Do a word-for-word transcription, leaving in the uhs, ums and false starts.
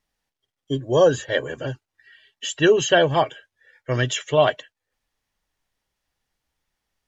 It was, however, still so hot from its flight.